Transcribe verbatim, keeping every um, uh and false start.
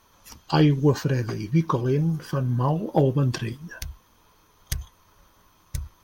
Aigua freda i vi calent fan mal al ventrell.